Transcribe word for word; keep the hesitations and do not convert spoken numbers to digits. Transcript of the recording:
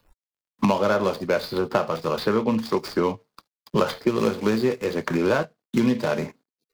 Malgrat les diverses etapes de la seva construcció, l'estil de l'església és equilibrat i unitari.